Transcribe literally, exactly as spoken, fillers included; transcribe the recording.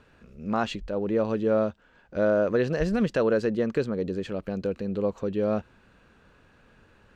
másik teória, hogy, uh, uh, vagy ez, ez nem is teória, ez egy ilyen közmegegyezés alapján történt dolog, hogy uh,